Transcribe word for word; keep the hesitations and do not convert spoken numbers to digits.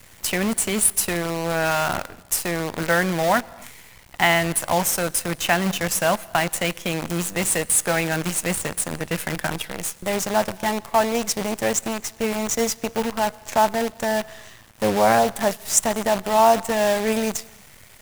opportunities to uh, to learn more, and also to challenge yourself by taking these visits, going on these visits in the different countries. There's a lot of young colleagues with interesting experiences, people who have traveled uh, the world, have studied abroad, uh, really